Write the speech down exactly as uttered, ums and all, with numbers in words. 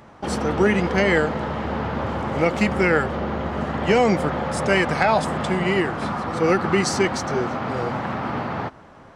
It's the breeding pair, and they'll keep their young for stay at the house for two years. So there could be six to, you know,